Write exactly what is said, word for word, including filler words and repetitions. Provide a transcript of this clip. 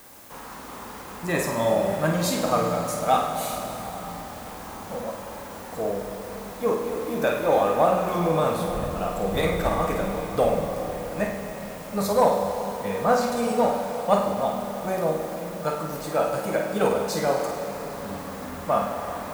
でその何にシート貼るかっつったらこう要言うたら要はワンルームマンションだからこう玄関開けたのにドンってねのその、えー、間仕切りの枠の上の額縁がだけが色が違うか、うん、まあ